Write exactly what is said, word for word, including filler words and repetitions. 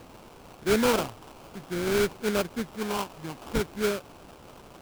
Primera, este es el artículo de obsequio